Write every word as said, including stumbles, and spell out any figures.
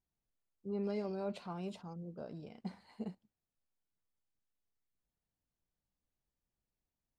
你们有没有尝一尝那个盐？